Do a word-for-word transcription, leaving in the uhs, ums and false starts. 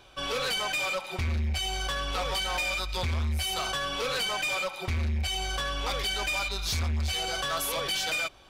Eu lembro para comer, tava na onda, tô lança. Eu lembro para comer, aqui do lado do chapa, xereca, só me xereca.